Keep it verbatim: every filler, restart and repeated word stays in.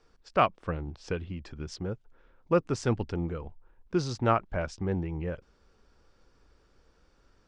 "Stop, friend," said he to the smith. "Let the simpleton go. This is not past mending yet."